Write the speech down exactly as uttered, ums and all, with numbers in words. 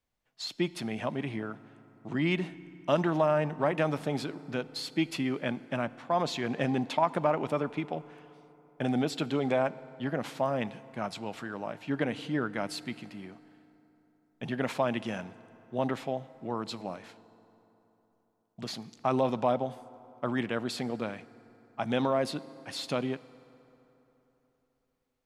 Speak to me, help me to hear. Read, underline, write down the things that, that speak to you, and, and I promise you, and, and then talk about it with other people. And in the midst of doing that, you're going to find God's will for your life. You're going to hear God speaking to you. And you're going to find, again, wonderful words of life. Listen, I love the Bible. I read it every single day. I memorize it. I study it.